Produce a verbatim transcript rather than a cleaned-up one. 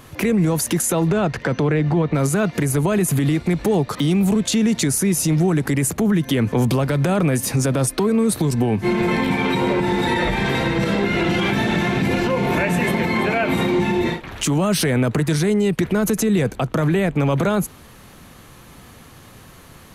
кремлевских солдат, которые год назад призывались в элитный полк. Им вручили часы с символикой республики в благодарность за достойную службу. Чувашия на протяжении пятнадцати лет отправляет новобранцев